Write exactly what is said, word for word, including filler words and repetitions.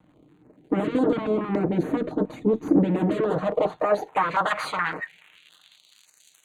L'année de mille neuf cent trente-huit, le label est reportage et rédactionnel.